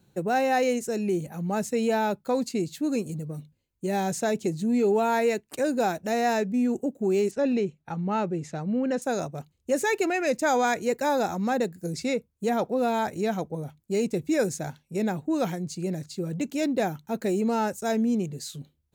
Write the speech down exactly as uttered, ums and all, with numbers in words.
da baya ya yi tsalle amma sai ya kauce curin inibin. Ya sake juyowa ya ƙirga ɗaya biyu uku ya yi tsalle amma bai samu nasara ba. Ya sake maimaitawa ya ƙara amma daga ƙarshe ya haƙura ya haƙura. Ya yi tafiyarsa yana hura hanci yana cewa duk yadda aka yi ma tsami ne da su.